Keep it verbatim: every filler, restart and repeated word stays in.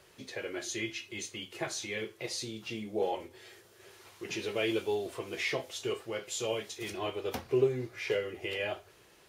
telemessage is the Casio S E G one, which is available from the Shopstuff website in either the blue shown here